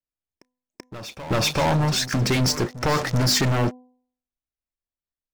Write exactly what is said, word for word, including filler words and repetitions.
Las Palmas contains the Parque Nacional